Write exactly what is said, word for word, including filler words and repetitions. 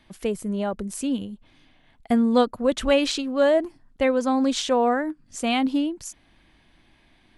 facing the open sea, and look which way she would, there was only shore, sand heaps,